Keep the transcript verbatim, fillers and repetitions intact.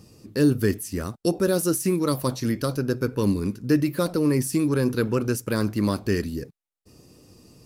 Helvetia operează singura facilitate de pe Pământ dedicată unei singure întrebări despre antimaterie.